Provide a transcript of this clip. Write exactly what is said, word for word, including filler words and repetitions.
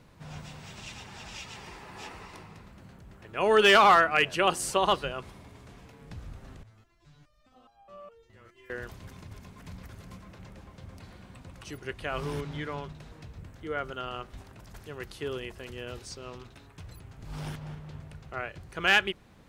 I know where they are. I just saw them. Uh, you know, here. Jupiter Calhoun, you don't, you haven't, uh, you never killed anything yet, so. Alright, come at me.